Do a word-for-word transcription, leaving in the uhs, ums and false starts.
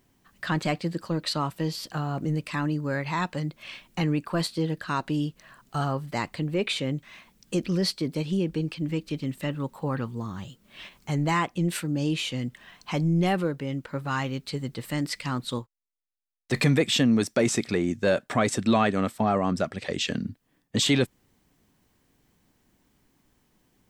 I contacted the clerk's office um, in the county where it happened and requested a copy of that conviction. It listed that he had been convicted in federal court of lying. And that information had never been provided to the defense counsel. The conviction was basically that Price had lied on a firearms application. And Sheila